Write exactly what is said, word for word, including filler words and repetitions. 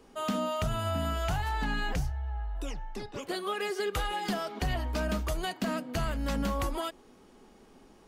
Tengo reservado el hotel, pero con estas ganas no vamos.